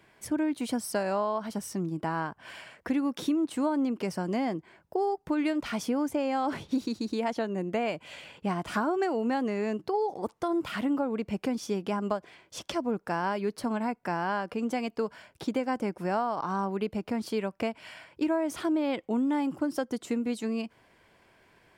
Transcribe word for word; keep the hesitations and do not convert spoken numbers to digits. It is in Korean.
소를 주셨어요 하셨습니다. 그리고 김주원님께서는 꼭 볼륨 다시 오세요 히히히 하셨는데 야 다음에 오면은 또 어떤 다른 걸 우리 백현 씨에게 한번 시켜볼까 요청을 할까 굉장히 또 기대가 되고요. 아 우리 백현 씨 이렇게 일월 삼일 온라인 콘서트 준비 중이